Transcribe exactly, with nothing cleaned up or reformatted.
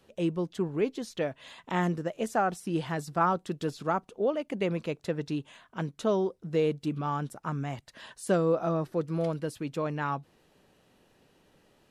able to register, and the S R C has vowed to disrupt all academic activity until their demands are met. So uh, for more on this, we join now